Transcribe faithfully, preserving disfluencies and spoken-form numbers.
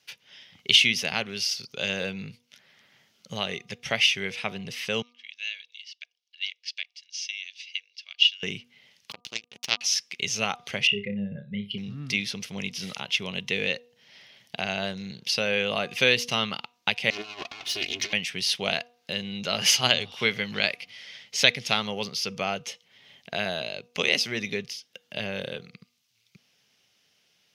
issues they had was um, like the pressure of having the film crew there and the, the expectancy of him to actually complete the task. Is that pressure going to make him mm. do something when he doesn't actually want to do it? Um, so like the first time I came out absolutely drenched with sweat and I was like a quivering wreck. Second time I wasn't so bad. Uh, but yeah, it's a really good um,